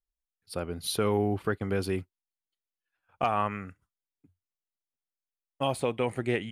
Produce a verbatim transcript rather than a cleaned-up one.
because I've been so freaking busy. Um. Also, don't forget